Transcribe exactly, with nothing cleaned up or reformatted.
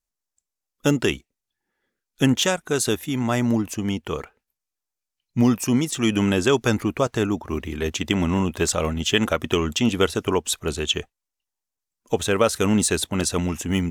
Întâi, încearcă să fii mai mulțumitor. Mulțumiți lui Dumnezeu pentru toate lucrurile, citim în întâi Tesaloniceni, capitolul cinci, versetul optsprezece. Observați că nu ni se spune să mulțumim